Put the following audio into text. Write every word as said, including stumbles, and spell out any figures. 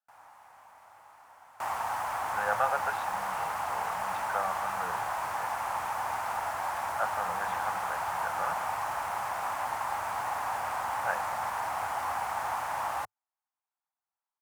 山形市ににじかんはんぐらいですね。朝のよじはんとかに着いたかな。はい。